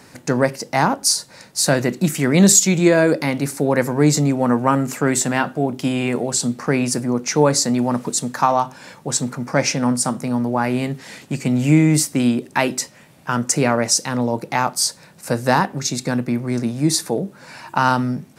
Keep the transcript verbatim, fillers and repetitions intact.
direct outs, so that if you're in a studio and if for whatever reason you want to run through some outboard gear or some pre's of your choice and you want to put some colour or some compression on something on the way in, you can use the eight um, T R S analog outs for that, which is going to be really useful. Um,